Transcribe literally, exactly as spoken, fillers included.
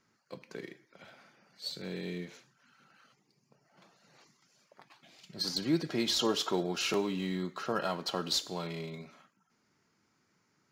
update, save. This is to view the page source code will show you current avatar displaying